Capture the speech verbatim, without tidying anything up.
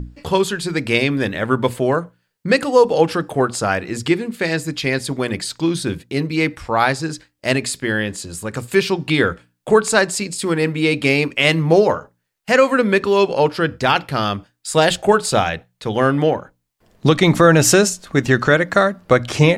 Closer to the game than ever before, Michelob Ultra Courtside is giving fans the chance to win exclusive N B A prizes and experiences like official gear, courtside seats to an N B A game, and more. Head over to michelobultra.com slash courtside to learn more. Looking for an assist with your credit card but can't